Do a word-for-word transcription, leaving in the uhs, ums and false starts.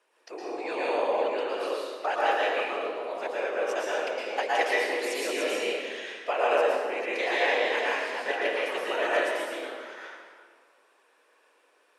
Tú y yo y otros parte de mí, como cerveza, hay que hacer sí o sí para descubrir que hay a ver qué nos depara el destino.